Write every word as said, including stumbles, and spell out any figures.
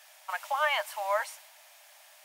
on a client's horse.